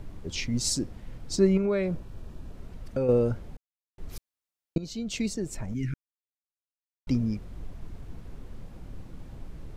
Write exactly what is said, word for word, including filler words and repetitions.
的趋势，是因为呃，新兴趋势产业定义。